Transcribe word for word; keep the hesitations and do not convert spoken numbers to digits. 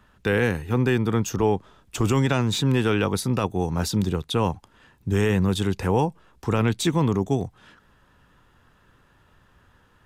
때 현대인들은 주로 조종이라는 심리 전략을 쓴다고 말씀드렸죠. 뇌의 에너지를 태워 불안을 찍어 누르고